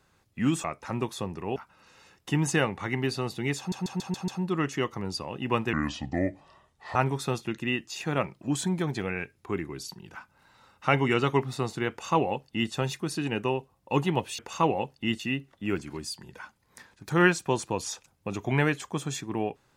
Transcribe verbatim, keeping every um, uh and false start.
유수와 단독 선두로 김세영, 박인비 선수 등이 선, 선, 선, 선, 선두를 추격하면서 이번 대회에서도 한국 선수들끼리 치열한 우승 경쟁을 벌이고 있습니다. 한국 여자 골프 선수들의 파워 이천십구 시즌에도 어김없이 파워 이지 이어지고 있습니다. 토요일 스포츠 버스 먼저 국내외 축구 소식으로